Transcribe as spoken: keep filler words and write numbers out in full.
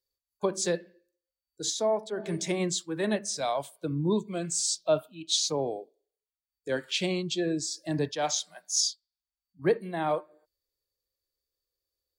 puts it, the Psalter contains within itself the movements of each soul, their changes and adjustments, written out